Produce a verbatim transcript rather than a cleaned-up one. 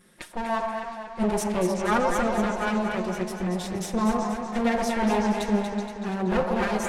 for, in this case, one cell environment that is exponentially small, and that is related to uh, localized